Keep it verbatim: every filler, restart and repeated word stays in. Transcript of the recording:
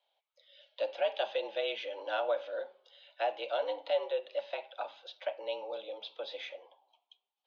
The threat of invasion, however, had the unintended effect of threatening William's position.